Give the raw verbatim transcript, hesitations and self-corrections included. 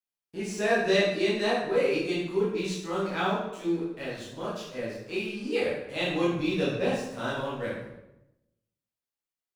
He said that in that way it could be strung out to as much as eighty years and would be the best time on record.